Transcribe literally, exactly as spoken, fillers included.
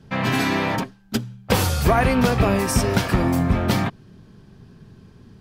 Riding my bicycle